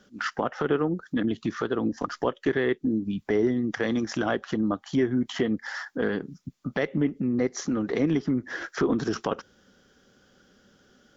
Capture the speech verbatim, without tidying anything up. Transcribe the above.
Sportförderung, nämlich die Förderung von Sportgeräten wie Bällen, Trainingsleibchen, Markierhütchen, äh, Badmintonnetzen und Ähnlichem für unsere Sport.